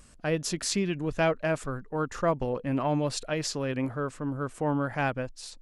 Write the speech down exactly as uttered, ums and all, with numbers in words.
I had succeeded without effort or trouble in almost isolating her from her former habits.